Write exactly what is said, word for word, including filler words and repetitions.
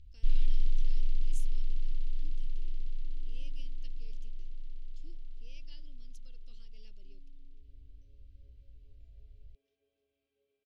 ಕರಾಳ ಅಧ್ಯಾಯಕ್ಕೆ ಸ್ವಾಗತ ಅಂತಿದ್ರೆ ಹೇಗೆ ಅಂತ ಕೇಳ್ತಿದ್ದ. ಥೂ, ಹೇಗಾದ್ರೂ ಮನ್ಸು ಬರುತ್ತೋ ಹಾಗೆಲ್ಲ ಬರೆಯೋಕೆ.